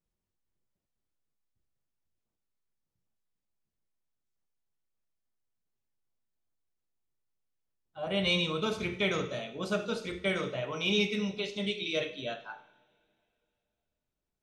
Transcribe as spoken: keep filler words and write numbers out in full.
अरे नहीं नहीं, वो तो स्क्रिप्टेड होता है, वो सब तो स्क्रिप्टेड होता है, वो नील नितिन मुकेश ने भी क्लियर किया था।